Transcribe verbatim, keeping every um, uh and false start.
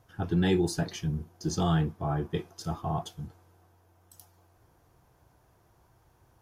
had a naval section designed by Victor Hartmann.